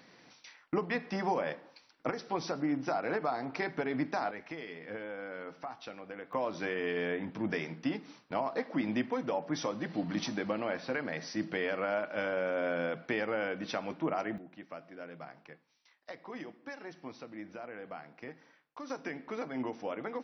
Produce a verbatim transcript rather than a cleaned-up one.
L'obiettivo è responsabilizzare le banche per evitare che eh, facciano delle cose imprudenti, no? E quindi poi dopo i soldi pubblici debbano essere messi per, eh, per diciamo, turare i buchi fatti dalle banche. Ecco, io per responsabilizzare le banche cosa, ten- cosa vengo fuori? Vengo